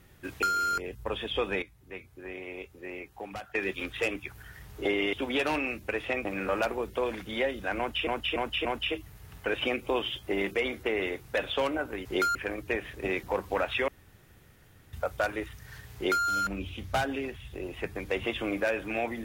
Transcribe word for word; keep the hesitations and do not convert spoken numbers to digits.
eh, proceso de, de, de, de combate del incendio. Eh, estuvieron presentes en lo largo de todo el día y la noche, noche, noche, noche, trescientas veinte personas de eh, diferentes eh, corporaciones estatales, eh, municipales, eh, setenta y seis unidades móviles.